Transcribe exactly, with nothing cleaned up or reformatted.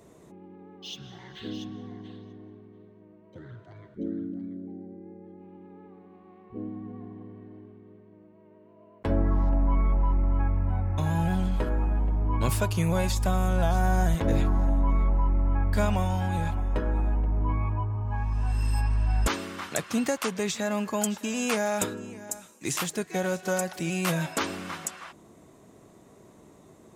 No fucking waste online, yeah. Come on, yeah. Na quinta te deixaram com guia, disseste que era tua tia.